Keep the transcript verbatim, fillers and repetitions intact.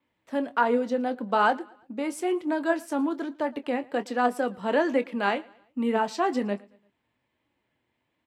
थन आयोजनक बाद बेसेंट नगर समुद्र तटकेँ कचरासँ भरल देखनाइ निराशाजनक।